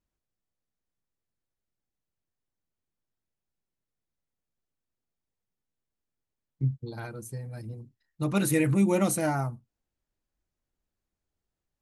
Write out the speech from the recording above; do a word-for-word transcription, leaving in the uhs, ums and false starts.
Claro, se imagino. No, pero si eres muy bueno, o sea,